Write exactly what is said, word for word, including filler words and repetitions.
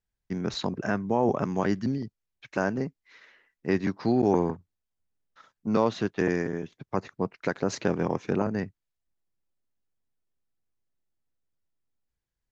il me semble, un mois ou un mois et demi, toute l'année. Et du coup, euh, non, c'était c'était pratiquement toute la classe qui avait refait l'année.